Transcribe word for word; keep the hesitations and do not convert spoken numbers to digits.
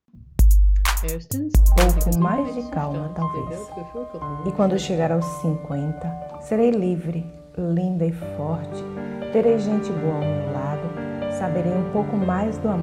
Pouco mais de calma, talvez. E quando chegar aos cinquenta, serei livre, linda e forte. Terei gente boa ao meu lado. Saberei um pouco mais do amor.